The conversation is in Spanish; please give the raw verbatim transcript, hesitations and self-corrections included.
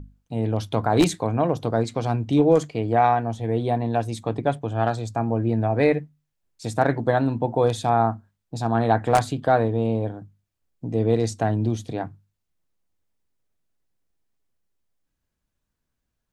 eh, los tocadiscos, ¿no? Los tocadiscos antiguos que ya no se veían en las discotecas, pues ahora se están volviendo a ver. Se está recuperando un poco esa, esa manera clásica de ver, de ver esta industria.